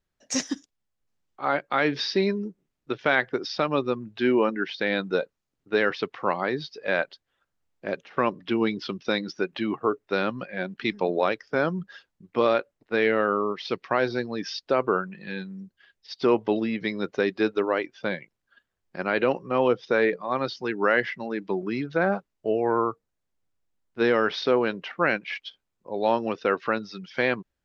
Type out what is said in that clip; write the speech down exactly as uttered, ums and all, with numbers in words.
I, I've seen the fact that some of them do understand that they're surprised at at Trump doing some things that do hurt them and people like them, but they are surprisingly stubborn in still believing that they did the right thing. And I don't know if they honestly, rationally believe that, or they are so entrenched along with their friends and family